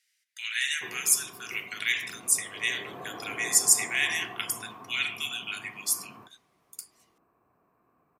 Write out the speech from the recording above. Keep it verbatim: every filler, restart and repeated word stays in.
Por ella pasa el ferrocarril transiberiano que atraviesa Siberia hasta el puerto de Vladivostok.